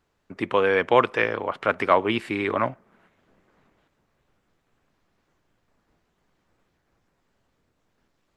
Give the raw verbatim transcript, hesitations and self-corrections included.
tipo de deporte o has practicado bici o no?